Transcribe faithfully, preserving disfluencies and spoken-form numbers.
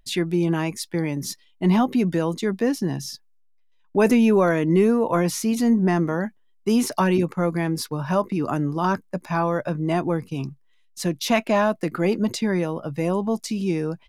your B and I experience and help you build your business. Whether you are a new or a seasoned member, these audio programs will help you unlock the power of networking. So check out the great material available to you